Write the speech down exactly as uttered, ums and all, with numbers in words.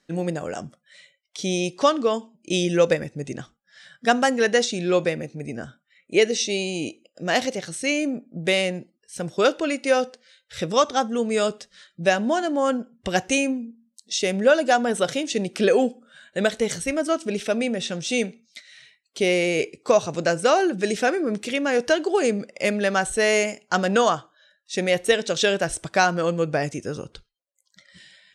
נעלמו מן העולם. כי קונגו היא לא באמת מדינה. גם בנגלדש היא לא באמת מדינה. היא איזושהי מערכת יחסים בין סמכויות פוליטיות, חברות רב-לאומיות, והמון המון פרטים שהם לא לגמרי אזרחים שנקלעו למערכת היחסים הזאת, ולפעמים משמשים ככוח עבודה זול, ולפעמים במקרים היותר גרועים הם למעשה המנוע שמייצר את שרשרת ההספקה המאוד מאוד בעייתית הזאת.